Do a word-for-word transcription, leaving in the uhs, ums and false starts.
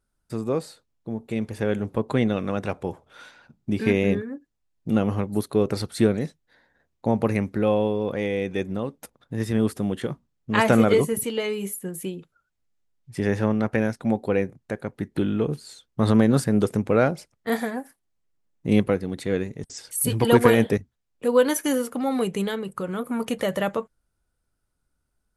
esos dos, como que empecé a verlo un poco y no, no me atrapó. Dije, Ujú. no, mejor busco otras opciones, como por ejemplo eh, Death Note, ese sí me gustó mucho, no es Ah, tan ese, largo, ese sí lo he visto, sí. sí, son apenas como cuarenta capítulos, más o menos, en dos temporadas, Ajá. y me pareció muy chévere, es, es Sí, un poco lo bueno, diferente. lo bueno es que eso es como muy dinámico, ¿no? Como que te atrapa